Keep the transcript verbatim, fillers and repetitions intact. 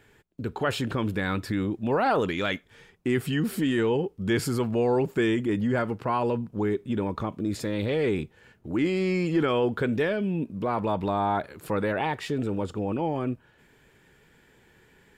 The question comes down to morality. Like, if you feel this is a moral thing and you have a problem with, you know, a company saying, hey, we, you know, condemn blah, blah, blah for their actions and what's going on.